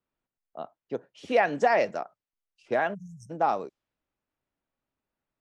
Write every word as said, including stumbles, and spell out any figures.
啊，就现在的全国人大委